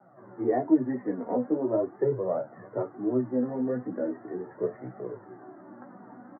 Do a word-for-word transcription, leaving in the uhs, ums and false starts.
The acquisition also allowed Save-A-Lot to stock more general merchandise in its grocery stores.